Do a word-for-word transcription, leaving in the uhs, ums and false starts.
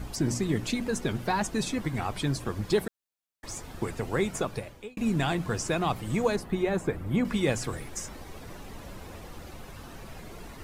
and see your cheapest and fastest shipping options from different with rates up to eighty-nine percent off U S P S and U P S rates.